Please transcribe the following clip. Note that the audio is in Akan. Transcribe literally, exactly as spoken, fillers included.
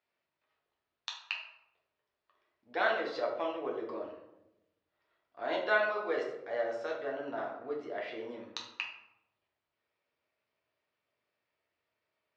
Ghana hyiapɔn wɔ Legon. Ɔhendan West ayaresabea no na wodzi ahwɛyim.